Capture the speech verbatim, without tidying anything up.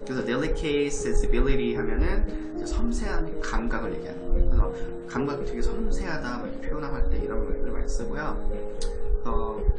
그래서 delicate sensibility 하면은 섬세한 감각을 얘기하는 거예요. 그래서 감각이 되게 섬세하다 뭐 이렇게 표현할 때 이런 말들을 많이 쓰고요. 어,